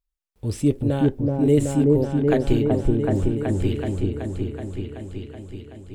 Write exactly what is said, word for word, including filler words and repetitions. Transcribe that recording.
Osiepna ne siko katego